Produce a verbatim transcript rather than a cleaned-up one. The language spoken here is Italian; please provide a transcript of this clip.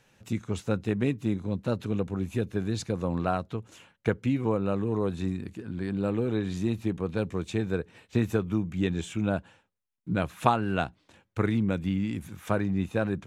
Costantemente in contatto con la polizia tedesca da un lato, capivo la loro, la loro esigenza di poter procedere senza dubbi e nessuna falla prima di far iniziare il